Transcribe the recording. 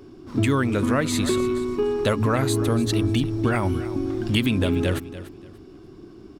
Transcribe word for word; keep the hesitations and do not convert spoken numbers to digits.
During the dry season, their grass turns a deep brown, giving them their